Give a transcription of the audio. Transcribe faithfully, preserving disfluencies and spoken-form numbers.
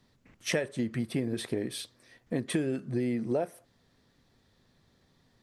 ChatGPT in this case. And to the left